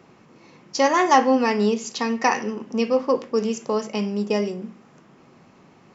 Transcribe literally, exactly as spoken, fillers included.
Jalan Labu Manis Changkat Neighbourhood Police Post and Media Link